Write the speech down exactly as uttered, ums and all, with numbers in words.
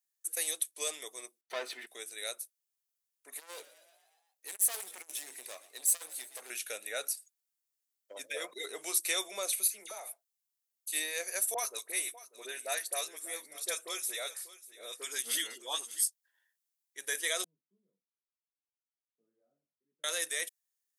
tá em outro plano, meu, quando faz esse tipo de coisa, tá ligado? Porque eles sabem que prejudica quem tá. Eles sabem que tá prejudicando, tá ligado? E daí eu, eu, eu busquei algumas, tipo assim, bah, que é, é foda, ok? Modernidade e tal, mas eu comecei atores, tá ligado? Atores antigos, filósofos. E daí, tá ligado? A ideia